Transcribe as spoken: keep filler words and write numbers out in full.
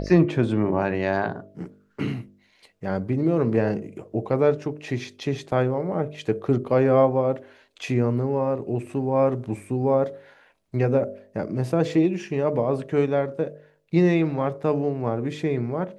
Hepsinin çözümü var ya. Yani bilmiyorum, yani o kadar çok çeşit çeşit hayvan var ki, işte kırk ayağı var, çıyanı var, osu var, busu var. Ya da ya mesela şeyi düşün, ya bazı köylerde ineğim var, tavuğum var, bir şeyim var.